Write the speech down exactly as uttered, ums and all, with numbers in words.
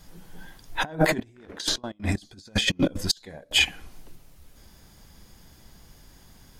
How could he explain his possession of the sketch?